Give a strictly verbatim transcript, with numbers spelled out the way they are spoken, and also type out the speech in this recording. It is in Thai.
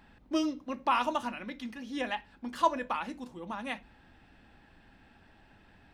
มึงมึงปลาเข้ามาขนาดนั้นไม่กินก็เฮี้ยแล้วมึงเข้าไปในป่าให้กูถุยออกมาไง